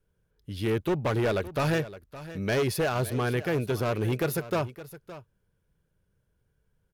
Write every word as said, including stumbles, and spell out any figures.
یہ تو بڑھیا لگتا ہے! میں اسے آزمانے کا انتظار نہیں کر سکتا۔